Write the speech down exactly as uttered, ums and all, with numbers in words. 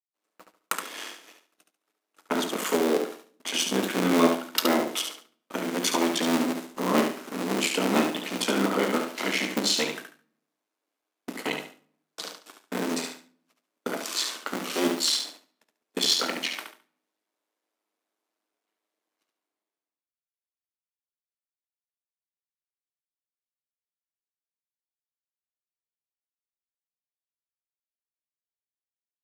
as before, just nipping them up without over tightening them. Alright, and once you've done that, you can turn it over, as you can see. Okay, and that completes this stage.